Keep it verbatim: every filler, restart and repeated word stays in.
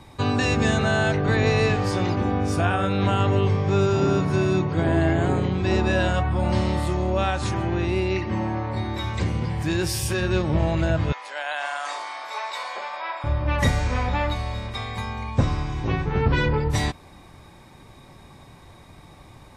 Digging our graves and silent marble above the ground. Baby, our bones will wash away, but this city won't ever